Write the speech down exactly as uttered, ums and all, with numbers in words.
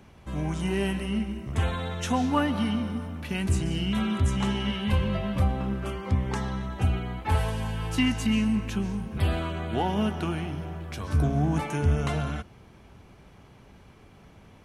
午夜里充满一片寂静，寂静中我对着孤单